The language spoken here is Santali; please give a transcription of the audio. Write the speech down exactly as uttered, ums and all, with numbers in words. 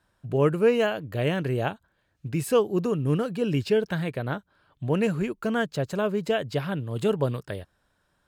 ᱵᱨᱚᱰᱳᱭᱮ-ᱟᱜ ᱜᱟᱭᱟᱱ ᱨᱮᱭᱟᱜ ᱫᱤᱥᱟᱹᱩᱫᱩᱜ ᱱᱩᱱᱟᱹᱜ ᱜᱮ ᱞᱤᱪᱟᱹᱲ ᱛᱟᱦᱮᱸ ᱠᱟᱱᱟ ᱾ ᱢᱚᱱᱮ ᱦᱩᱭᱩᱜ ᱠᱟᱱᱟ ᱪᱟᱪᱟᱞᱟᱣᱤᱡᱼᱟᱜ ᱡᱟᱦᱟᱱ ᱱᱚᱡᱚᱨ ᱵᱟᱹᱱᱩᱜ ᱛᱟᱭᱟ ᱾